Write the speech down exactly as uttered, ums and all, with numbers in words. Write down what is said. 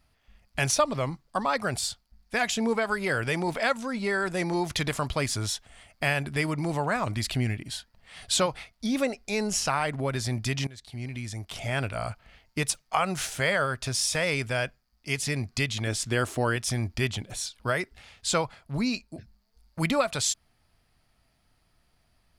And some of them are migrants. They actually move every year. They move every year. They move to different places, and they would move around these communities. So even inside what is Indigenous communities in Canada, it's unfair to say that it's Indigenous, therefore it's Indigenous, right? So we we do have to